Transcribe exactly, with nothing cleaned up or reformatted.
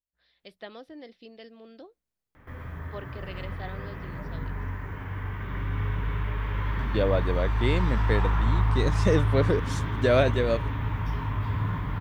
¿Estamos en el fin del mundo? Porque regresaron los dinosaurios. Ya va, ya va, ¿qué? Me perdí. ¿Qué? Ya va, ya va.